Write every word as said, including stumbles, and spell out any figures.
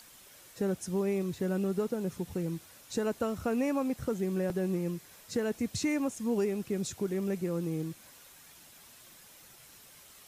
של הצבועים, של הנודות הנפוחים, של התרחנים המתחזים לידנים, של הטיפשים הסבורים כי הם שקולים לגאונים.